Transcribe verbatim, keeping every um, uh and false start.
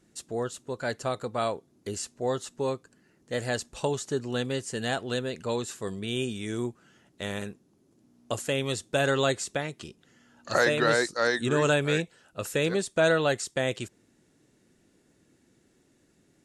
Sportsbook, I talk about a sportsbook that has posted limits, and that limit goes for me, you, and a famous bettor like Spanky. A I, famous, agree. I agree. You know what I mean? I, a famous yeah. bettor like Spanky